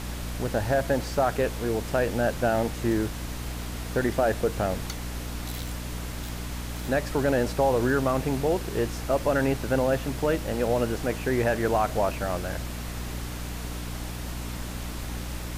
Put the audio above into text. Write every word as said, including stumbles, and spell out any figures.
with a half inch socket, we will tighten that down to thirty-five foot-pounds. Next, we're going to install the rear mounting bolt. It's up underneath the ventilation plate, and you'll want to just make sure you have your lock washer on there.